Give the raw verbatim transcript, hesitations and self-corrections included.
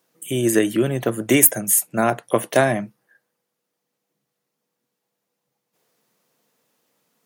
is a unit of distance, not of time.